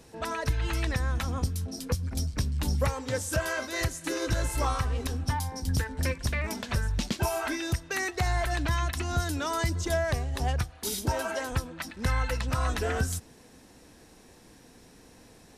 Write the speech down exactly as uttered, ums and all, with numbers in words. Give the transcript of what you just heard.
Body now, from your service to the swine. You've been dead and now to anoint your head with wisdom, knowledge, and understanding.